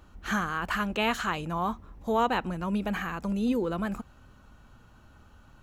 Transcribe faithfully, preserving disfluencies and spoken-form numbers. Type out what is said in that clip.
หาทางแก้ไขเนาะเพราะว่าแบบเหมือนเรามีปัญหาตรงนี้อยู่แล้วมัน